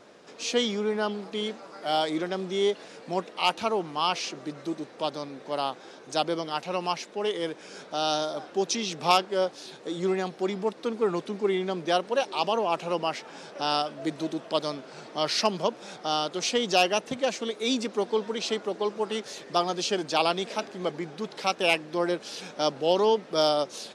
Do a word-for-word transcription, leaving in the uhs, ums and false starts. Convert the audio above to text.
সেই ইউরেনিয়ামটি ইউরেনিয়াম দিয়ে মোট আঠারো মাস বিদ্যুৎ উৎপাদন করা যাবে এবং আঠারো মাস পরে এর পঁচিশ ভাগ ইউরেনিয়াম পরিবর্তন করে নতুন করে ইউরেনিয়াম দেওয়ার পরে আবারও আঠারো মাস বিদ্যুৎ উৎপাদন সম্ভব। তো সেই জায়গা থেকে আসলে এই যে প্রকল্পটি সেই প্রকল্পটি বাংলাদেশের জ্বালানি খাত কিংবা বিদ্যুৎ খাতে এক ধরনের বড়